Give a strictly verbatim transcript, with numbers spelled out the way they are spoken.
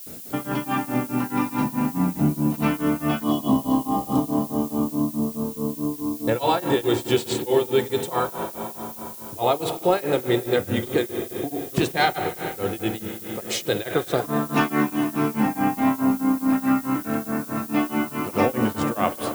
And all I did was just explore the guitar. While I was playing, I mean, you could just happen. Or did he touch the neck or something?